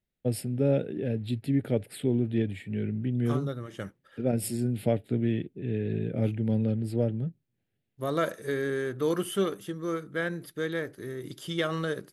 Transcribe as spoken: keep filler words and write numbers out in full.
Aslında yani ciddi bir katkısı olur diye düşünüyorum. Bilmiyorum. Anladım hocam. Ben sizin farklı bir e, argümanlarınız var mı? Valla e, doğrusu şimdi bu ben böyle e, iki yanlı